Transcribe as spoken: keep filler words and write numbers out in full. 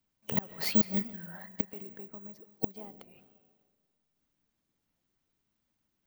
La bocina, de Felipe Gómez Ullate.